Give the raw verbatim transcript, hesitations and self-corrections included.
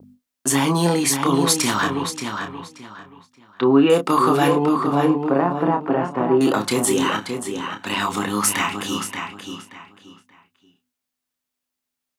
Zhnili spolu s telami. Tu je pochovaný, pochovaný pra, pra, pra starý otec ja, prehovoril Starký.